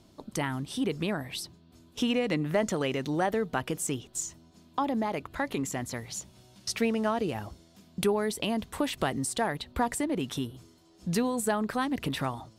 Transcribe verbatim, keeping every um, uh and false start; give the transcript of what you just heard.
down heated mirrors, heated and ventilated leather bucket seats, automatic parking sensors, streaming audio, doors and push-button start proximity key, dual zone climate control,